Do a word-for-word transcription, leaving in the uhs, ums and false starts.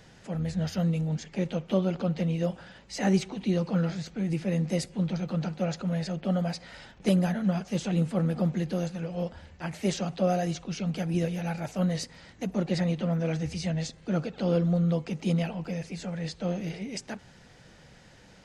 Informes no son ningún secreto, todo el contenido se ha discutido con los diferentes puntos de contacto de las comunidades autónomas, tengan o no acceso al informe completo, desde luego acceso a toda la discusión que ha habido y a las razones de por qué se han ido tomando las decisiones. Creo que todo el mundo que tiene algo que decir sobre esto eh, está.